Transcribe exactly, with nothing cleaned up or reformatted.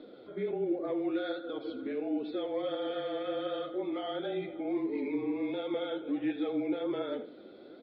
اصبروا أو لا تصبروا سواء عليكم إنما تجزون ما